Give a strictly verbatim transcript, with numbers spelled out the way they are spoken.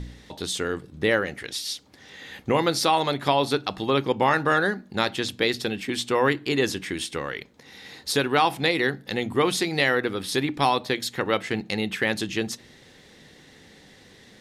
to serve their interests. Norman Solomon calls it a political barn burner, not just based on a true story. It is a true story. Said Ralph Nader, an engrossing narrative of city politics, corruption, and intransigence